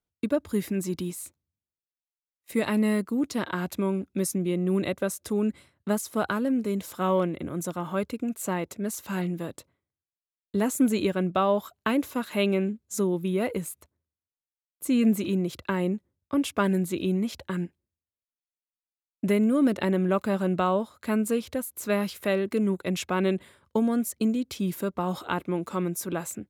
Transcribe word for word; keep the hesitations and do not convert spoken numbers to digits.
Überprüfen Sie dies. Für eine gute Atmung müssen wir nun etwas tun, was vor allem den Frauen in unserer heutigen Zeit missfallen wird. Lassen Sie Ihren Bauch einfach hängen, so wie er ist. Ziehen Sie ihn nicht ein und spannen Sie ihn nicht an. Denn nur mit einem lockeren Bauch kann sich das Zwerchfell genug entspannen, um uns in die tiefe Bauchatmung kommen zu lassen.